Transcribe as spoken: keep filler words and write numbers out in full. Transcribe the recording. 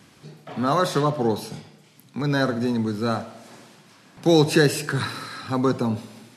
на ваши вопросы. Мы, наверное, где-нибудь за полчасика об этом